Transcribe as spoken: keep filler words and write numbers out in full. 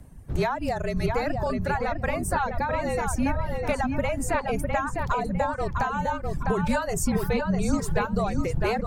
Diaria arremeter contra la prensa, acaba de decir que la prensa está alborotada, volvió a decir fake news, dando a entender